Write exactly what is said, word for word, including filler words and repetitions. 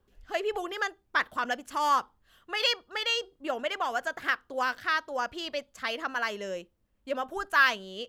เฮ้ยพี่บุ๊กนี่มันปัดความรับผิดชอบไม่ได้ไม่ได้โยไม่ได้บอกว่าจะหักตัวค่าตัวพี่ไปใช้ทำอะไรเลยอย่ามาพูดจาอย่างนี้